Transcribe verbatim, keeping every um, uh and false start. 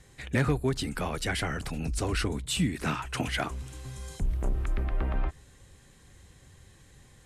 联合国警告加沙儿童遭受巨大创伤。